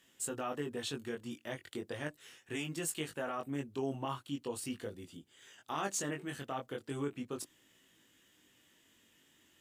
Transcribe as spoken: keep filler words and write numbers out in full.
सदादे दहशतगर्दी एक्ट के तहत रेंजर्स के इख्तियारात में दो माह की तौसीक कर दी थी। आज सेनेट में खिताब करते हुए पीपल्स